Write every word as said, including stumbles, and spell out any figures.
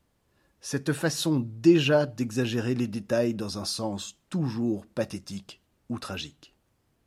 Cette façon déjà d'exagérer les détails dans un sens toujours pathétique ou tragique.